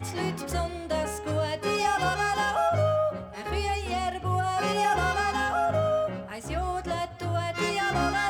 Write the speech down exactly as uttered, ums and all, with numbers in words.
Slut besonders gut, ja la la la uru, ein Kühe ihr Bub, ja la la la uru, ein Jodler tut, ja la la